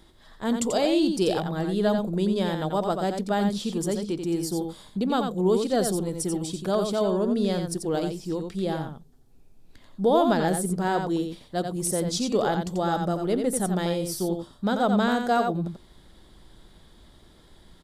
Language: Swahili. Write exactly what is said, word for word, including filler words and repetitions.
anthu eighty amwalira nkumenyana kwa pakati pa ntchito zachitetezo ndi magulu ochita zionetsero ku chigawo cha Oromia mdziko la Ethiopia. Boma la Zimbabwe lagwiritsa ntchito anthu amba kulembetsa mayeso makamaka